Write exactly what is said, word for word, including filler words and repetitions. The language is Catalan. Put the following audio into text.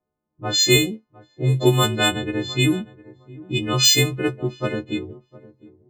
Va ser un comandant agressiu i no sempre cooperatiu.